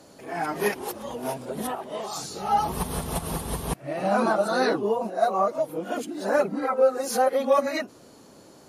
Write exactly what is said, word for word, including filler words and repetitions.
Em làm sao luôn? Em nói có phải xe, em biết lên xe đi qua đi.